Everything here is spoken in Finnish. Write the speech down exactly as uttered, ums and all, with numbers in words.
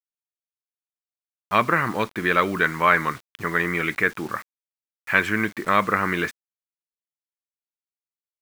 Abraham otti vielä uuden vaimon, jonka nimi oli Ketura. Hän synnytti Abrahamille